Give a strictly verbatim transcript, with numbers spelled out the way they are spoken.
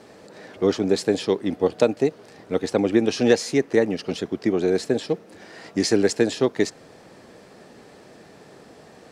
Luego es un descenso importante. Lo que estamos viendo son ya siete años consecutivos de descenso y es el descenso que